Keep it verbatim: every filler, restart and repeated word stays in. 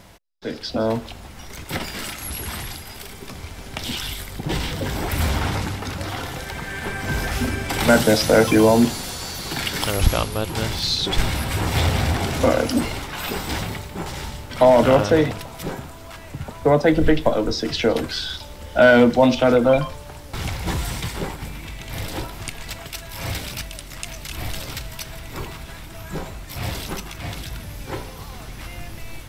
Six now. Madness there if you want. I've got Madness. Fine. Oh, do uh, I take... Do I take a big pot over six jugs? Uh, one shadow there.